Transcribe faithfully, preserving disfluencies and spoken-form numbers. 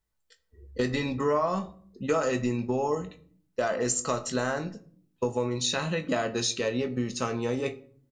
ادینبرا یا ادینبورگ در اسکاتلند دومین شهر گردشگری بریتانیای